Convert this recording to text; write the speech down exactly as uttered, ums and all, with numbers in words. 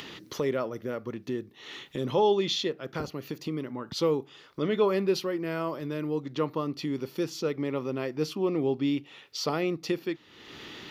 played out like that, but it did. And holy shit, I passed my fifteen minute mark. So let me go end this right now, and then we'll jump on to the fifth segment of the night. This one will be scientific